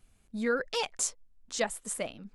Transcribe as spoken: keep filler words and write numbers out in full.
You're it, just the same.